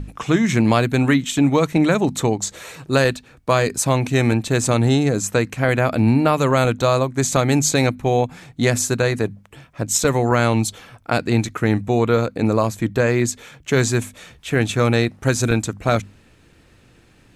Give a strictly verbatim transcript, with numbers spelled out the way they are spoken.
conclusion might have been reached in working-level talks led by Song Kim and Choi Sun-hee as they carried out another round of dialogue, this time in Singapore yesterday. They'd had several rounds at the inter-Korean border in the last few days. Joseph Chirichone, president of Plough